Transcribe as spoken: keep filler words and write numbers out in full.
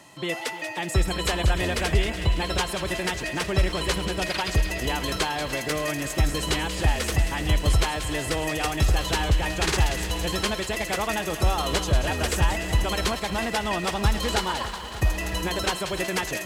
Бит, эм си на прицеле, промили пробей. На этот раз все будет иначе, на хуле реку, здесь нужны только панчи. Я влетаю в игру, ни с кем здесь не общаюсь. Они пускают слезу, я уничтожаю, как Джон Чайлз. Если ты на бите, как корова на льду, то лучше рэп бросай. Дома рифмуешь, как ноль не дану, но волна не ты замай. На этот раз все будет иначе.